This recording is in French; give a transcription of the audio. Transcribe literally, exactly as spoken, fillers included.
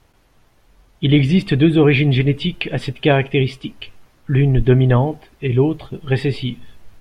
Il existe deux origines génétiques à cette caractéristique, l'une dominante et l'autre récessive.